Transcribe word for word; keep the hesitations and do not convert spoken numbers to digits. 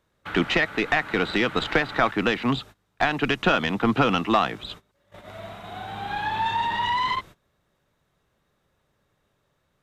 to check the accuracy of the stress calculations and to determine component lives.